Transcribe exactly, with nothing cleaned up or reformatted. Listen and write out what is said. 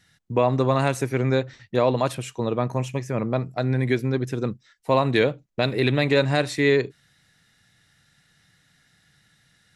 Babam da bana her seferinde ya oğlum açma şu konuları, ben konuşmak istemiyorum. Ben annenin gözünde bitirdim falan diyor. Ben elimden gelen her şeyi